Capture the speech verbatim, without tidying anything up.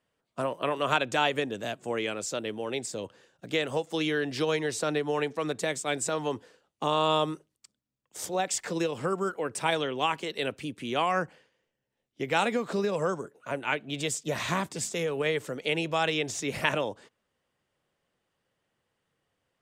I don't I don't know how to dive into that for you on a Sunday morning. So, again, hopefully you're enjoying your Sunday morning from the text line. Some of them, um, flex Khalil Herbert or Tyler Lockett in a P P R. You got to go Khalil Herbert. I, I, you just you have to stay away from anybody in Seattle